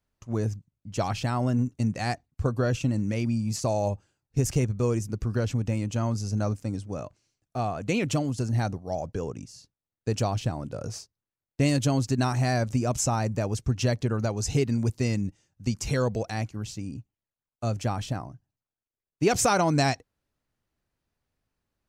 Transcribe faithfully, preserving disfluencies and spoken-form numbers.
with Josh Allen in that progression, and maybe you saw his capabilities in the progression with Daniel Jones is another thing as well. Uh, Daniel Jones doesn't have the raw abilities that Josh Allen does. Daniel Jones did not have the upside that was projected or that was hidden within the terrible accuracy of Josh Allen. The upside on that